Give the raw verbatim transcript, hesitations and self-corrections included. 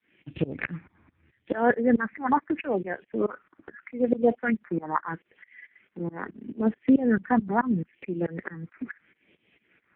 fråga. Ja, i den senaste frågan så skulle jag vilja poängtera att eh, man ser en tendens till en, en